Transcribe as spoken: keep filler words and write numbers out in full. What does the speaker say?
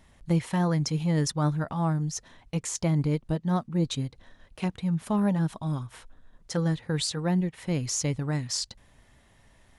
They fell into his while her arms, extended but not rigid, kept him far enough off to let her surrendered face say the rest.